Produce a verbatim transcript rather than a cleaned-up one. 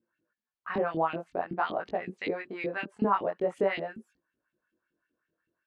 I don't want to spend Valentine's Day with you. That's not what this is.